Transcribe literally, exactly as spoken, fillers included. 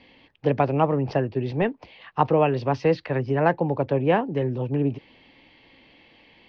del Patronat Provincial de Turisme ha aprovat les bases que regiran la convocatòria del dos mil vint.